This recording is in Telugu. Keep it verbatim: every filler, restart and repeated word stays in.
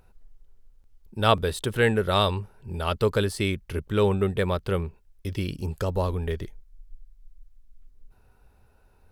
నా బెస్ట్ ఫ్రెండ్ రామ్ నాతో కలిసి ట్రిప్లో ఉండుంటే మాత్రం ఇది ఇంకా బాగుండేది.